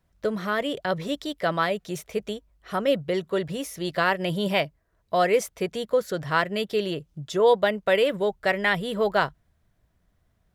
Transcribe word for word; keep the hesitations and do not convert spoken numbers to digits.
तुम्हारी अभी की कमाई की स्थिति हमें बिल्कुल भी स्वीकार नहीं है और इस स्थिति को सुधारने के लिए जो बन पड़े वो करना ही होगा।